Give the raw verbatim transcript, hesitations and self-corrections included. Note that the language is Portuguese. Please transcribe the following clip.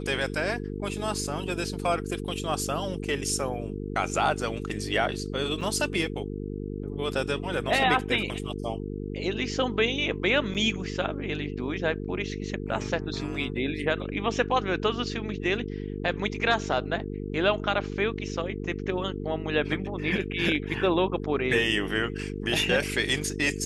Teve até continuação, já desse me falaram que teve continuação, que eles são casados, é um que eles viajam. Eu não sabia, pô. Eu vou até dar uma olhada, não é, sabia que teve continuação. Eles são bem, bem amigos, sabe? Eles dois, aí por isso que sempre dá certo os filmes dele. Já não... E você pode ver, todos os filmes dele é muito engraçado, né? Ele é um cara feio que só e sempre tem uma, uma mulher bem bonita que fica louca por ele. Feio, viu? Bicho é feio.